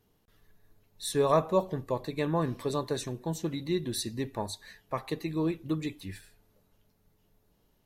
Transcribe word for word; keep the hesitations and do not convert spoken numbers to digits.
Ce rapport comporte également une présentation consolidée de ces dépenses, par catégorie d'objectifs.